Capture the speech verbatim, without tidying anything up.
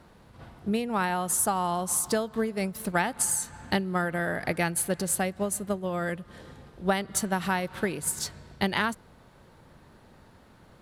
Meanwhile, Saul, still breathing threats and murder against the disciples of the Lord, went to the high priest and asked